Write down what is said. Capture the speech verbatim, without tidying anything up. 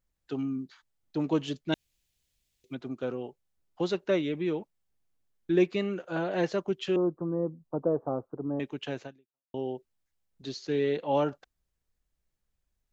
तुम तुमको जितना में तुम करो, हो सकता है ये भी हो, लेकिन ऐसा कुछ तुम्हें पता है शास्त्र में कुछ ऐसा लिखा हो जिससे और